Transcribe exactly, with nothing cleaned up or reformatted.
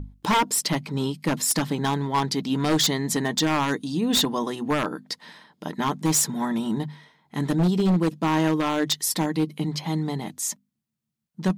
Pop's technique of stuffing unwanted emotions in a jar usually worked, but not this morning, and the meeting with BioLarge started in ten minutes. The